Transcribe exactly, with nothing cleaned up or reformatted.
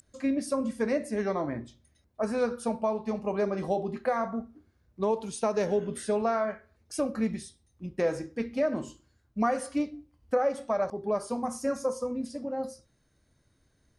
Os crimes são diferentes regionalmente. Às vezes São Paulo tem um problema de roubo de cabo, no outro estado é roubo de celular, que são crimes, em tese, pequenos, mas que traz para a população uma sensação de insegurança.